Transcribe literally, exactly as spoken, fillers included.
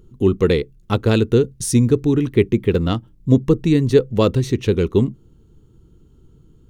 ഉൾപ്പെടെ അക്കാലത്ത് സിംഗപ്പൂരിൽ കെട്ടിക്കിടന്ന മുപ്പത്തിയഞ്ച് വധശിക്ഷകൾക്കും